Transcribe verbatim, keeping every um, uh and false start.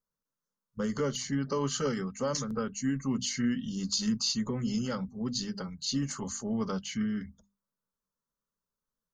每个区都设有专门的居住区以及提供营养补给等基础服务的区域。